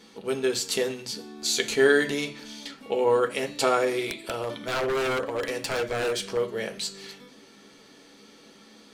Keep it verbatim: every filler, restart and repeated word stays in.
Windows ten's security or anti-malware um, or antivirus programs.